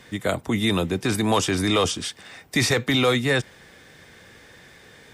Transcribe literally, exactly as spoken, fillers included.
που γίνονται, τις δημόσιες δηλώσεις, τις επιλογές.